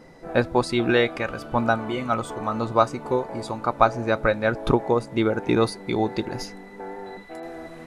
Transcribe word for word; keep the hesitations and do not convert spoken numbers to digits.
Es posible que respondan bien a los comandos básicos y son capaces de aprender trucos divertidos y útiles.